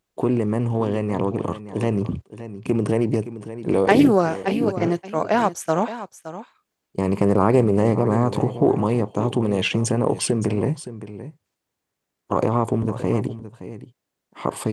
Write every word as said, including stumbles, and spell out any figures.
كل من هو غني على وجه الأرض، غني، كلمة غني بجد اللي هو إيه، أيوه، أيوه كانت رائعة بصراحة. يعني كان العجب إن هي يا جماعة تروحوا المَيّة بتاعته من عشرين سنة أقسم بالله رائعة فوق ما تتخيلي، حرفيًا.